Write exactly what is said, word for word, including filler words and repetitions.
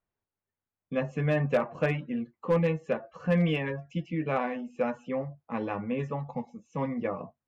La semaine d'après, il connaît sa première titularisation à la maison contre Sonia.